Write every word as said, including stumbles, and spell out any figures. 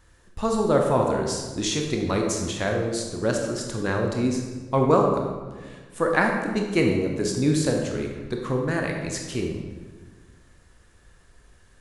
Puzzled our fathers, the shifting lights and shadows, the restless tonalities are welcome, for at the beginning of this new century, the chromatic is king.